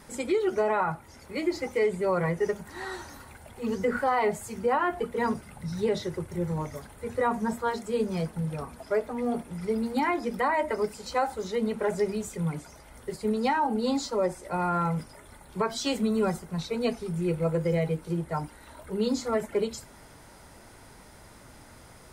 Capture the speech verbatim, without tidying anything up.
Сидишь в горах, видишь эти озера, и ты такой, и вдыхая в себя, ты прям ешь эту природу, ты прям в наслаждении от нее. Поэтому для меня еда это вот сейчас уже не про зависимость. То есть у меня уменьшилось, э, вообще изменилось отношение к еде благодаря ретритам, уменьшилось количество